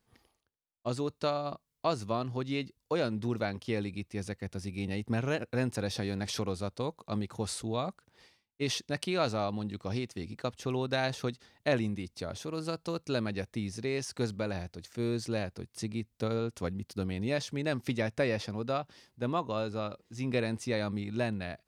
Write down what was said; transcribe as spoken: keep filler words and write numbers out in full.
azóta az van, hogy így olyan durván kielégíti ezeket az igényeit, mert re- rendszeresen jönnek sorozatok, amik hosszúak, és neki az a mondjuk a hétvégi kapcsolódás, hogy elindítja a sorozatot, lemegy a tíz rész, közben lehet, hogy főz, lehet, hogy cigit tölt, vagy mit tudom én, ilyesmi, nem figyel teljesen oda, de maga az az ingerenciája, ami lenne